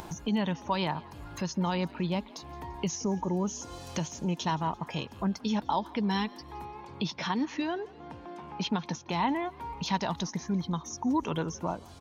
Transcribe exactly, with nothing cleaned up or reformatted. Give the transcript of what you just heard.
Das innere Feuer fürs neue Projekt ist so groß, dass mir klar war, okay. Und ich habe auch gemerkt, ich kann führen, ich mache das gerne. Ich hatte auch das Gefühl, ich mache es gut oder das war